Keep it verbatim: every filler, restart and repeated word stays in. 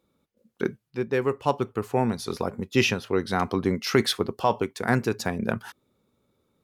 They were public performances, like magicians, for example, doing tricks for the public to entertain them.